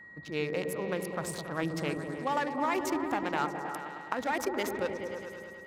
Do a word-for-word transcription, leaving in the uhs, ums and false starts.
Would you? It's almost frustrating. While I was writing Femina, I was writing this book